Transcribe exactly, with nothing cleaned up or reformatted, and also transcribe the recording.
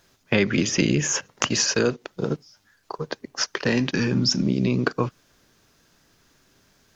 Maybe these desert birds could explain to him the meaning of